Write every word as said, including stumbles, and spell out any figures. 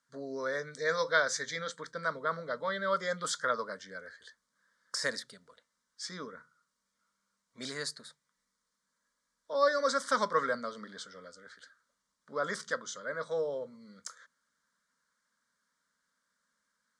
που έδωκα σε εκείνους που ήρθαν να μου κάνουν κακό είναι ότι δεν τους κρατώ κατζία, ρε φίλε. Ξέρεις ποιοι μπορεί. Σίγουρα. Μίλησες τους. Όχι, όμως δεν θα έχω πρόβλημα να τους μιλήσω κιόλας, ρε φίλε. Που αλήθεια που σου λένε, έχω...